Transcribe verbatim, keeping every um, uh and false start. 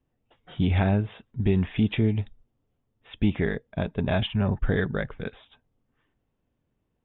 He has been featured speaker at the National Prayer Breakfast.